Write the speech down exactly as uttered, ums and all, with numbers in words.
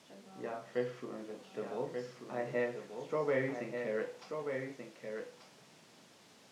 ya fresh fruit and vegetables. I have strawberries and carrots. Strawberries and carrots.